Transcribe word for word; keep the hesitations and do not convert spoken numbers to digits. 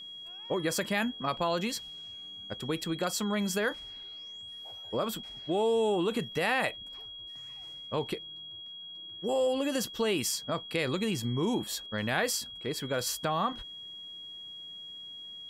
Oh, yes I can. My apologies. Have to wait till we got some rings there. Well, that was... Whoa, look at that. Okay. Whoa, look at this place. Okay, look at these moves. Very nice. Okay, so we got a stomp.